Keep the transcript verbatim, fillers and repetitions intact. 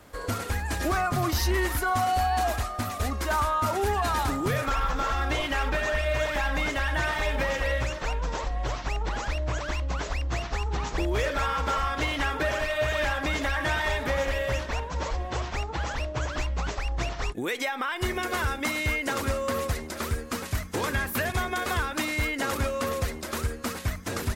We Mushizo utawaua. We mama Amina mbele, Amina nae mbele. We mama Amina mbele, Amina nae mbele. We jamani mama Amina huyo. Unasema mama